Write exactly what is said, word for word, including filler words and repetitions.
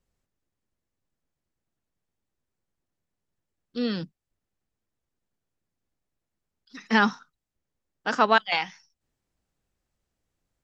อืมเอาแล้วเขาว่าไง